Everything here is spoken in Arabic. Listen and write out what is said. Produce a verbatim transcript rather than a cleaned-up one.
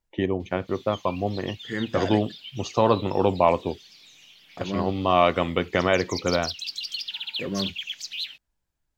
كيلو مش عارف ايه بتاع. فالمهم ايه فهمت ياخدوه عليك. مستورد من اوروبا على طول عشان تمام هم جنب الجمارك وكده يعني. تمام